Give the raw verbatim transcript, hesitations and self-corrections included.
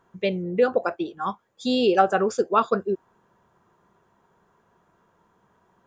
เป็นเรื่องปกติเนาะที่เราจะรู้สึกว่าคนอื่น